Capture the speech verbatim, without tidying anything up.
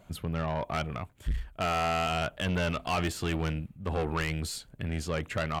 when they're all, I don't know. Uh, and then obviously when the whole rings and he's like trying to